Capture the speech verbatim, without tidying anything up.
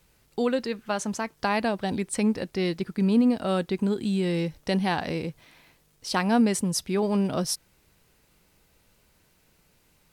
Ole, det var som sagt dig, der oprindeligt tænkte, at det, det kunne give mening at dykke ned i øh, den her øh, genre med sådan spion og